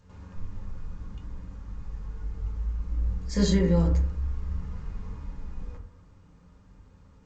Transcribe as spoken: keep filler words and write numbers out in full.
заживет.